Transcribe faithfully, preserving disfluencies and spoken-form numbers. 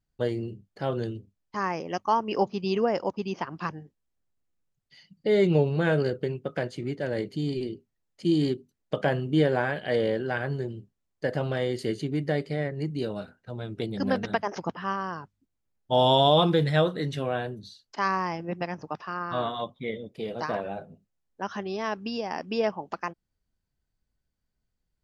มาอีกเท่านึงใช่แล้วก็มี โอ พี ดี ด้วย โอ พี ดี สามพันเอ้งงมากเลยเป็นประกันชีวิตอะไรที่ที่ประกันเบี้ยล้านไอ้ล้านหนึ่งแต่ทำไมเสียชีวิตได้แค่นิดเดียวอ่ะทำไมมันเป็นอคืย่างนั้นอ่ะอมันเป็นประกันสุขภาพอ๋อมันเป็น health insurance ใช่เป็นประกันสุขภาอ๋อพโอเคโอเคเข้าจ้ะใจแล้วแล้วคราวนี้อะเบี้ยเบี้ยของประกัน